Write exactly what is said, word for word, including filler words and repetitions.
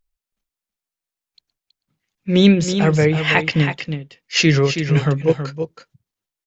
Memes are very hackneyed, she wrote in her book.